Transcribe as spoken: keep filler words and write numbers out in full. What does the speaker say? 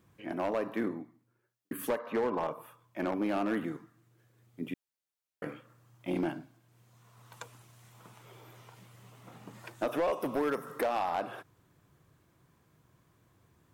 and all I do reflect your love and only honor you. In Jesus' name, amen. Now, throughout the Word of God,